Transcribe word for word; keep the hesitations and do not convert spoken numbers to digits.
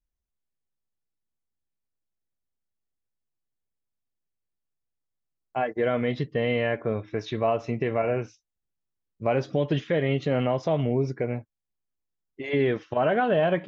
Ah, geralmente tem, é, com o festival assim tem várias, vários pontos diferentes, né? Não só música, né? E fora a galera